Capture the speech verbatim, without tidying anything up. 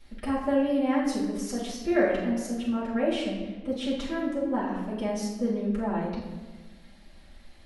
But Catherine answered with such spirit and such moderation that she turned the laugh against the new bride.